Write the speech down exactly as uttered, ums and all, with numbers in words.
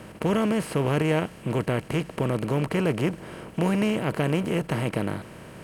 ᱯᱚᱨᱟᱢᱮᱥ ᱥᱚᱵᱷᱟ ᱨᱮᱭᱟᱜ ᱜᱚᱴᱟ ᱴᱷᱤᱠ ᱯᱚᱱᱚᱛ ᱜᱚᱢᱠᱮ ᱞᱟᱹᱜᱤᱫ ᱢᱩᱦᱱᱤ ᱟᱠᱟᱱᱤᱡ ᱮ ᱛᱟᱦᱮᱸ ᱠᱟᱱᱟ।